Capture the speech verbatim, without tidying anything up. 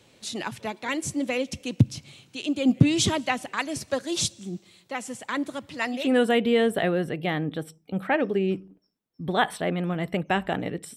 auf der ganzen Welt gibt, die in den Büchern das alles berichten, dass es andere Planeten. Those ideas, I was again just incredibly blessed. I mean, when I think back on it, it's